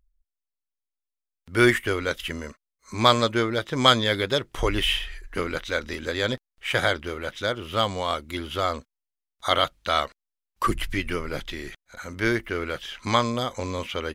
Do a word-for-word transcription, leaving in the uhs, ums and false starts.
böyük dövlət kimi. Manna dövləti Mannaya qədər polis dövlətlər deyirlər. Yəni, şəhər dövlətlər, Zamua, Gilzan, Aratta, Kütbi dövləti, böyük dövlət. Manna, ondan sonra